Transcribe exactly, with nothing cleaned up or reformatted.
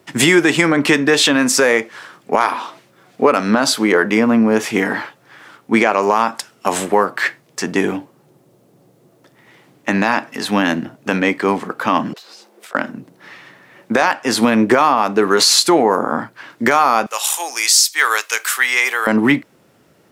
view the human condition and say, wow, what a mess we are dealing with here. We got a lot of work to do. And that is when the makeover comes, friend. That is when God, the restorer, God, the Holy Spirit, the creator and re